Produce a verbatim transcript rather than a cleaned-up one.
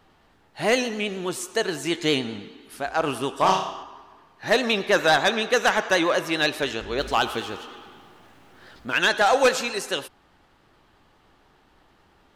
هل من مسترزق فأرزقه، هل من كذا هل من كذا حتى يؤذن الفجر ويطلع الفجر. معناتها أول شيء الاستغفار.